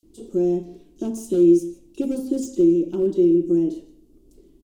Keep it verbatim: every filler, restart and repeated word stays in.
to prayer that says, "Give us this day our daily bread."